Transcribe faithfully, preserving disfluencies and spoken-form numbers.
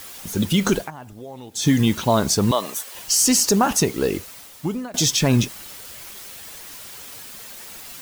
that if you could add one or two new clients a month systematically, wouldn't that just change